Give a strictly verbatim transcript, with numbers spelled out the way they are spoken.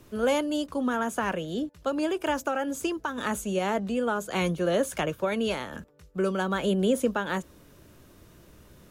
Lenny Kumalasari, pemilik restoran Simpang Asia di Los Angeles, California. Belum lama ini Simpang Asia